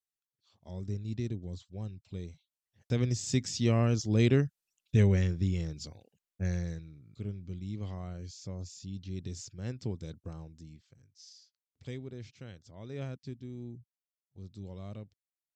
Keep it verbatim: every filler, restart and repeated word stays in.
All they needed was one play. seventy-six yards later, they were in the end zone. And couldn't believe how I saw C J dismantle that Brown defense. Play with their strengths. All they had to do was do a lot of